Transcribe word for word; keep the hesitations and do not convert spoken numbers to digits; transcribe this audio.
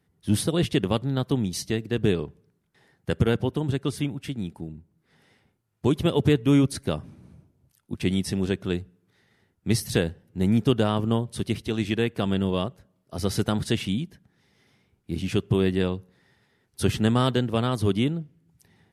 Zůstal ještě dva dny na tom místě, kde byl. Teprve potom řekl svým učedníkům: Pojďme opět do Judska. Učeníci mu řekli: Mistře, není to dávno, co tě chtěli Židé kamenovat a zase tam chceš jít? Ježíš odpověděl: Což nemá den dvanáct hodin?